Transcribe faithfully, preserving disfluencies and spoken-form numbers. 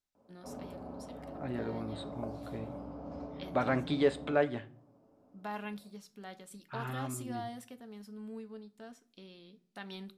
No hay algo cerca de Hay algo, no sé, playa. ok. Barranquilla es Entonces, playa. Barranquilla es playa, sí. Ah, Otras mm, ciudades que también son muy bonitas, eh, también